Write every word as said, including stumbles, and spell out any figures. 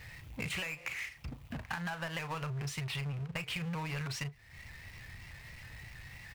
It's like another level of lucid dreaming, like you know you're lucid.